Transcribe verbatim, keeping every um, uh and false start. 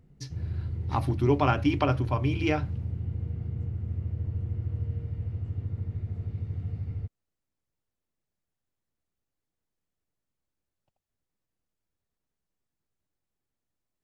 a futuro para ti, para tu familia.